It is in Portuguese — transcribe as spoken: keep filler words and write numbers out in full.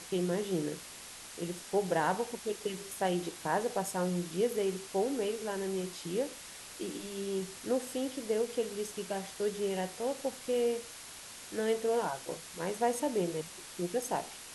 Porque imagina, ele ficou bravo porque ele teve que sair de casa, passar uns dias, daí ele ficou um mês lá na minha tia, e, e no fim que deu que ele disse que gastou dinheiro à toa porque não entrou água. Mas vai saber, né? Nunca sabe.